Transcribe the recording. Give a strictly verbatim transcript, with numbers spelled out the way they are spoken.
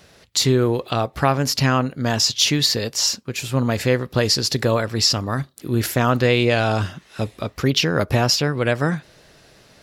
to uh, Provincetown, Massachusetts, which was one of my favorite places to go every summer. We found a, uh, a, a preacher, a pastor, whatever,